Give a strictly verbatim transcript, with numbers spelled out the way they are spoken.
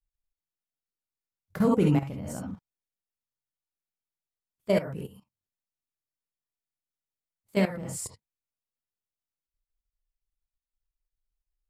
Coping mechanism. Therapy. Therapist.